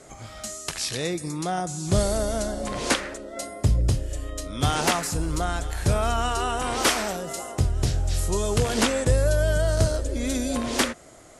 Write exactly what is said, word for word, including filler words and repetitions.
Take my money, my house and my cars for one hit of you.